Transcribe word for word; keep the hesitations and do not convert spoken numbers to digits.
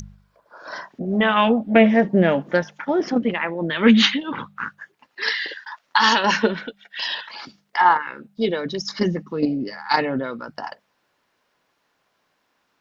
No, my head, no. That's probably something I will never do. Uh, uh, you know, just physically, I don't know about that.